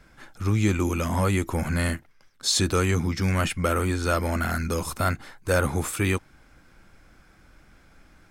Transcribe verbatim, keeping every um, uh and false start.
روی لولاهای کهنه صدای هجومش برای زبان انداختن در حفره